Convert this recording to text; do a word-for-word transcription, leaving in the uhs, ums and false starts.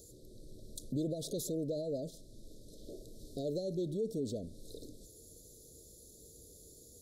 Bir başka soru daha var. Erdal Bey diyor ki hocam,